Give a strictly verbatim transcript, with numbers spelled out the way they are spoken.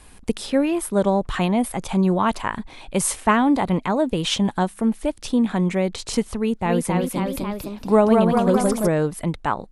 The curious little Pinus attenuata is found at an elevation of from fifteen hundred to three thousand feet, growing in close groves and belts.